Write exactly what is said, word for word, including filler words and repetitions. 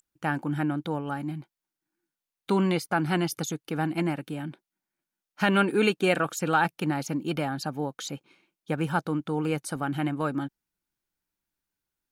mitään, kun hän on tuollainen. Tunnistan hänestä sykkivän energian. Hän on ylikierroksilla äkkinäisen ideansa vuoksi, ja viha tuntuu lietsovan hänen voimansa.